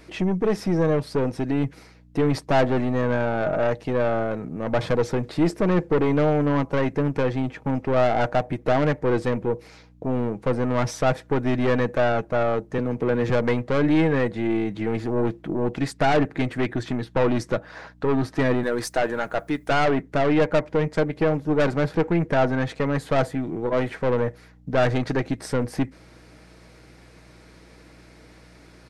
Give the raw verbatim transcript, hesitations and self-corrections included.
O time precisa, né, o Santos, ele tem um estádio ali, né, na, aqui na, na Baixada Santista, né, porém não, não atrai tanta gente quanto a, a capital, né, por exemplo, com, fazendo uma S A F poderia, né, tá, tá tendo um planejamento ali, né, de, de um, um outro estádio, porque a gente vê que os times paulistas todos têm ali, né, o estádio na capital e tal, e a capital a gente sabe que é um dos lugares mais frequentados, né, acho que é mais fácil, igual a gente falou, né, da gente daqui de Santos se